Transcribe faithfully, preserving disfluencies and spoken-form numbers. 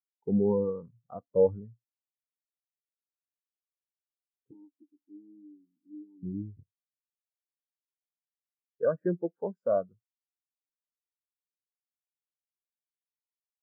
como a, a Thor, né? Sim, fica com o Mjolnir. Eu achei um pouco forçado.